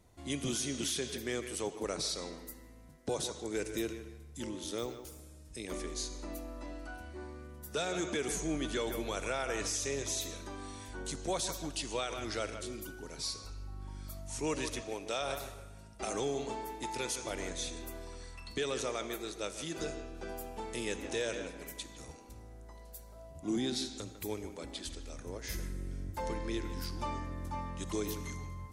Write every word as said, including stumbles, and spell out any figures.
induzindo sentimentos ao coração, possa converter ilusão em afeição. Dá-me o perfume de alguma rara essência que possa cultivar no jardim do coração. Flores de bondade, aroma e transparência, pelas alamedas da vida, em eterna gratidão. Luiz Antônio Batista da Rocha, primeiro de julho de dois mil.